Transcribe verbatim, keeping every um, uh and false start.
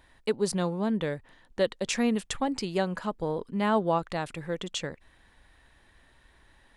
It was no wonder that a train of twenty young couple now walked after her to church.